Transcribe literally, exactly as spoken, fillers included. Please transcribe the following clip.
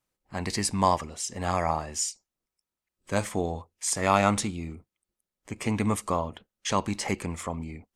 and it is marvellous in our eyes. Therefore say I unto you, the kingdom of God shall be taken from you,